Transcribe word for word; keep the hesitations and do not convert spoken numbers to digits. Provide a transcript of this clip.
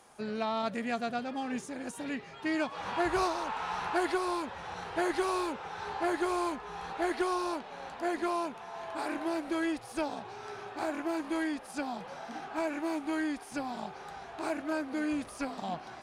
La deviata da Damonis, resta lì, tiro, e gol, e gol, e gol, e gol, e gol, e gol, Armando Izzo, Armando Izzo, Armando Izzo, Armando Izzo.